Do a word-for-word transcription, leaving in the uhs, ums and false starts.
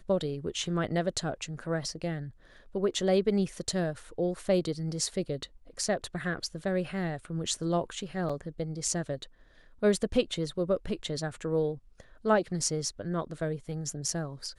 body which she might never touch and caress again, but which lay beneath the turf, all faded and disfigured, except perhaps the very hair from which the lock she held had been dissevered, whereas the pictures were but pictures after all, likenesses but not the very things themselves.